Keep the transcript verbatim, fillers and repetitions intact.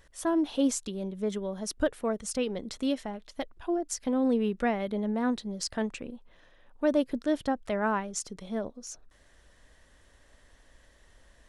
Some hasty individual has put forth a statement to the effect that poets can only be bred in a mountainous country, where they could lift up their eyes to the hills.